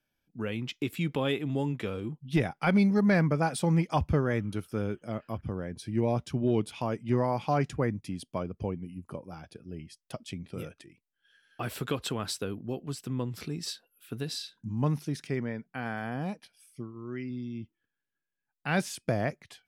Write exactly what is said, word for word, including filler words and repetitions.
range if you buy it in one go. Yeah, I mean, remember that's on the upper end of the uh, upper end, so you are towards high. You are high twenties by the point that you've got that at least touching thirty. Yeah. I forgot to ask though, what was the monthlies for this? Monthlies came in at three, as spec'd,